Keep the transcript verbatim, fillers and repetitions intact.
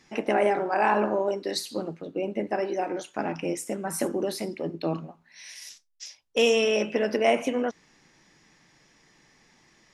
que te vaya a robar algo, entonces, bueno, pues voy a intentar ayudarlos para que estén más seguros en tu entorno. Eh, pero te voy a decir unos